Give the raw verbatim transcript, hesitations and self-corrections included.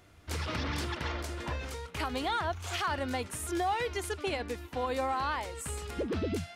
Coming up, how to make snow disappear before your eyes.